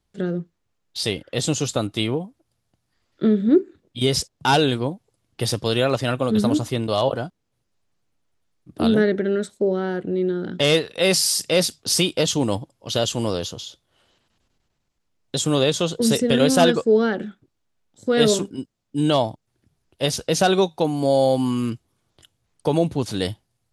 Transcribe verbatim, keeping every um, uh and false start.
Frustrado. Sí, es un sustantivo Ujú, y es algo que se podría relacionar con lo que estamos ujú. haciendo ahora, ¿vale? Vale, pero no es jugar ni nada. Es, es, es- sí, es uno, o sea, es uno de esos. Es uno de esos, Un se- pero es sinónimo de algo, jugar. es, Juego. no, es, es algo como, mm, como un puzzle.